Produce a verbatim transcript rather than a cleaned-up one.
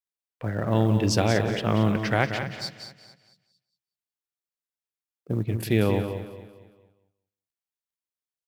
by our own desires, our own attractions, then we can feel